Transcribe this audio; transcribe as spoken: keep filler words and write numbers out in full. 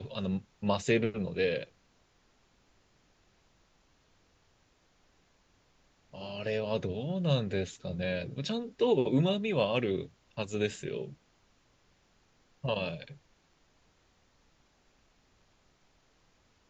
あの増せるので、あれはどうなんですかね。ちゃんと旨味はあるはずですよ。はい。